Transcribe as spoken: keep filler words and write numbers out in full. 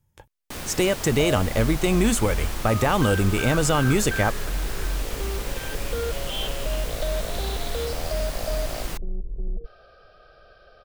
Stay up to date on everything newsworthy by downloading the Amazon Music app